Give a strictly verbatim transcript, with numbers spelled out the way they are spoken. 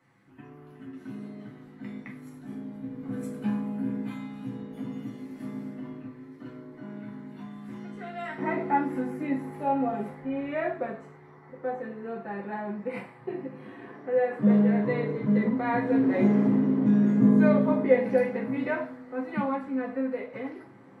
I come to see someone here, but the person is not around. Let's speculate in the person. So hope you enjoyed the video. Continue watching until the end.